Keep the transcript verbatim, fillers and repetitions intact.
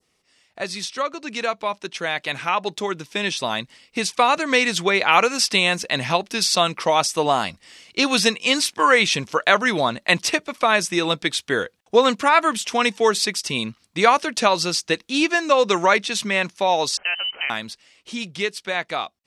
As he struggled to get up off the track and hobbled toward the finish line, his father made his way out of the stands and helped his son cross the line. It was an inspiration for everyone and typifies the Olympic spirit. Well, in Proverbs twenty-four sixteen, the author tells us that even though the righteous man falls times, he gets back up.